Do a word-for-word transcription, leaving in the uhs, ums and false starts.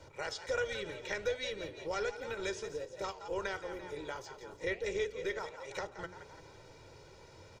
රැස් කරවීම, කැඳවීම වළකින ලෙසද තා ඕනෑකමින් ඉල්ලා සිටිනවා. ඒට හේතු දෙකක්. එකක්